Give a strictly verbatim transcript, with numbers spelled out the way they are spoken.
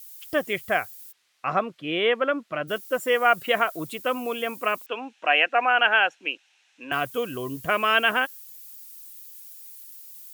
तिष्ठ तिष्ठ, अहं केवलं प्रदत्तसेवाभ्यः उचितं मूल्यं प्राप्तुं प्रयतमानः अस्मि, न तु लुण्ठमानः।